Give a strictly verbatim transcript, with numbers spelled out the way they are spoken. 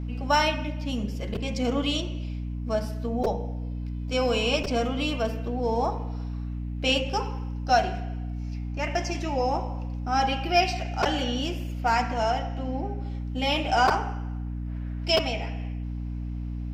Required things એટલે કે જરૂરી વસ્તુઓ, તેઓએ જરૂરી વસ્તુઓ પેક કરી. ત્યાર પછી જુઓ, request Ali's father two land અ કેમેરા.